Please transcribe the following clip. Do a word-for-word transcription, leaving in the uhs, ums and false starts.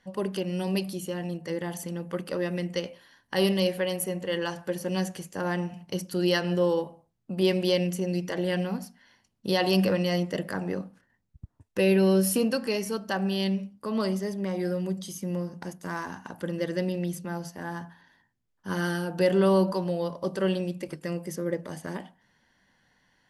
porque no me quisieran integrar, sino porque obviamente hay una diferencia entre las personas que estaban estudiando bien, bien siendo italianos y alguien que venía de intercambio. Pero siento que eso también, como dices, me ayudó muchísimo hasta aprender de mí misma, o sea, a verlo como otro límite que tengo que sobrepasar.